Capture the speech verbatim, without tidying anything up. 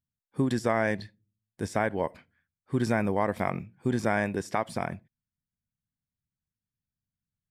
Who designed the sidewalk? Who designed the water fountain? Who designed the stop sign?